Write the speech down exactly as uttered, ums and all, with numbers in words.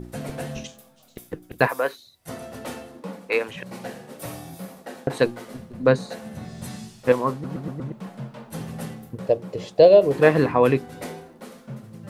تفتح بس، هي مش نفسك بس، فاهم قصدي؟ انت بتشتغل وتريح اللي حواليك.